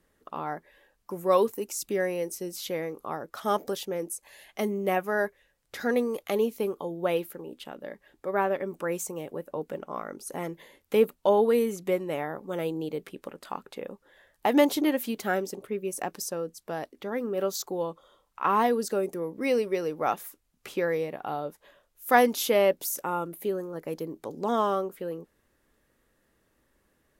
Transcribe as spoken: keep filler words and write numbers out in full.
our growth experiences, sharing our accomplishments, and never turning anything away from each other, but rather embracing it with open arms. And they've always been there when I needed people to talk to. I've mentioned it a few times in previous episodes, but during middle school, I was going through a really, really rough period of friendships, um, feeling like I didn't belong, feeling